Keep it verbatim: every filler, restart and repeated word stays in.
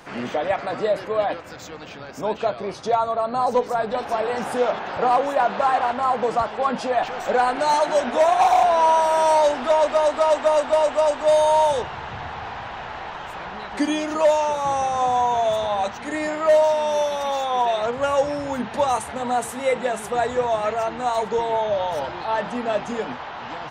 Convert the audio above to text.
Великолепно действует. Ну-ка, Криштиану Роналду пройдет Валенсию. Рауль, отдай Роналду, закончи. Роналду, гол! Гол, гол, гол, гол, гол, гол, гол! Криро! Криро! Рауль, пас на наследие свое. Роналду! один один.